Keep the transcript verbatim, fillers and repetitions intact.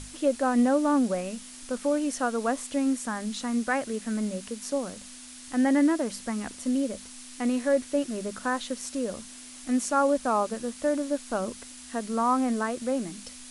He had gone no long way before he saw the westering sun shine brightly from a naked sword, and then another sprang up to meet it, and he heard faintly the clash of steel, and saw withal that the third of the folk had long and light raiment,